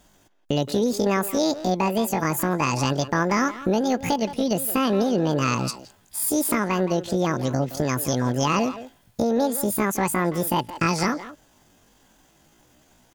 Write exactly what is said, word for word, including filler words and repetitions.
Le Q I financier est basé sur un sondage indépendant mené auprès de plus de cinq mille ménages, six cent vingt-deux clients du groupe financier mondial et mille six cent soixante-dix-sept agents